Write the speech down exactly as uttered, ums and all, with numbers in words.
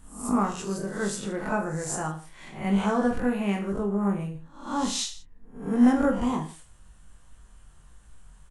March was the first to recover herself and held up her hand with a warning. Hush! Remember Beth.